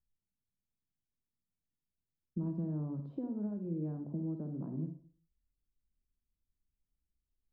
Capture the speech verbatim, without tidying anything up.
맞아요. 취업을 하기 위한 공모전 많이 했